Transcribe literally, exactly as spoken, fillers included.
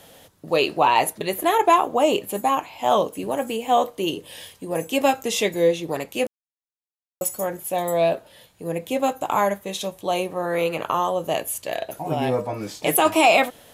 weight-wise. But it's not about weight. It's about health. You want to be healthy. You want to give up the sugars. You want to give up corn syrup. You want to give up the artificial flavoring and all of that stuff. I want to give up on this. It's okay. Every